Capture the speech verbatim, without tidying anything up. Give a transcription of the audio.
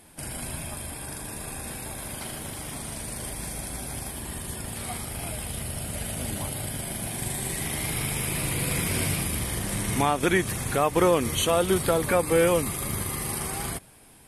Madrid, cabrón, salud al campeón.